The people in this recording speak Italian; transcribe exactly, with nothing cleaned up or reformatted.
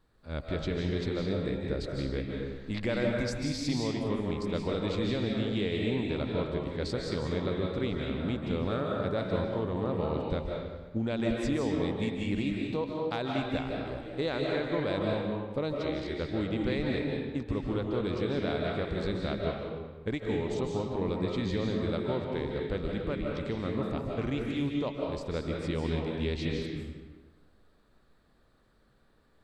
Ah, piaceva invece la vendetta, scrive il garantistissimo riformista. Con la decisione di ieri della Corte di Cassazione, la dottrina Mitterrand ha dato ancora una volta una lezione di diritto all'Italia e anche al governo francese, da cui dipende il procuratore generale che ha presentato ricorso contro la decisione della Corte d'Appello di Parigi, che un anno fa rifiutò l'estradizione di dieci